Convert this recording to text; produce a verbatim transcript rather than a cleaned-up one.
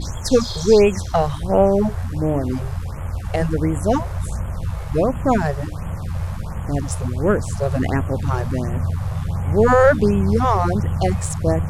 took Riggs a whole morning, and the results, though private, that is the worst of an apple pie bed, were beyond expectation.